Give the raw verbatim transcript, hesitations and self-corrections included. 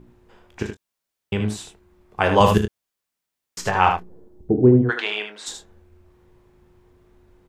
just games. I love the staff, but win your games.